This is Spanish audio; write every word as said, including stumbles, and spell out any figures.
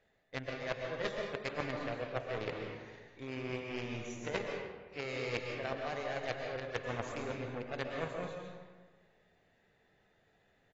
En realidad por eso fue que comencé a ver la feria. Y sé que gran variedad de actores reconocidos y muy talentosos